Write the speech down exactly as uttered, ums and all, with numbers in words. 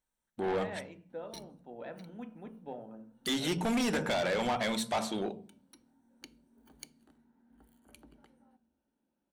Boa. É, então, pô, é muito, muito bom, velho. E de comida, cara? É, uma, é um espaço.